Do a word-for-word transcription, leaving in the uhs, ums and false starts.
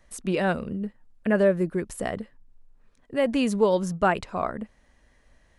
be owned, another of the group said. That these wolves bite hard.